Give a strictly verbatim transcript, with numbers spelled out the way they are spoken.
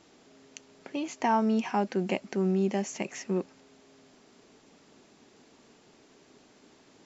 please tell me how to get to Middlesex Road